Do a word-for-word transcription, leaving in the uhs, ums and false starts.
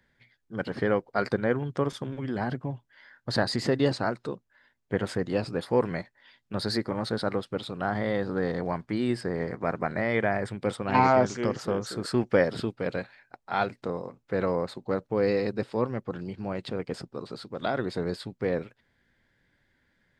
Me refiero al tener un torso muy largo. O sea, sí serías alto, pero serías deforme. No sé si conoces a los personajes de One Piece, eh, Barba Negra, es un personaje que Ah, tiene el sí, sí, torso sí. su- súper, súper alto, pero su cuerpo es deforme por el mismo hecho de que su torso es súper largo y se ve súper